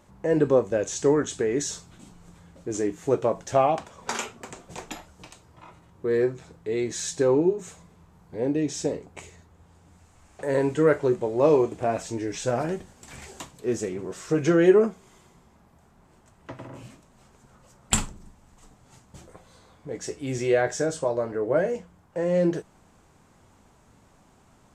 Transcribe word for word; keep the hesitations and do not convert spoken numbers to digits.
And above that storage space is a flip up top with a stove and a sink. And directly below the passenger side is a refrigerator. Makes it easy access while underway. And